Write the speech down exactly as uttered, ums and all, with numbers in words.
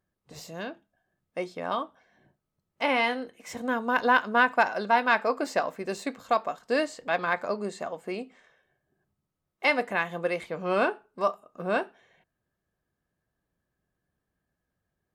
Dus, uh, weet je wel. En ik zeg, nou, ma- la- maken we, wij maken ook een selfie. Dat is super grappig. Dus wij maken ook een selfie. En we krijgen een berichtje. Huh? Wat? Huh?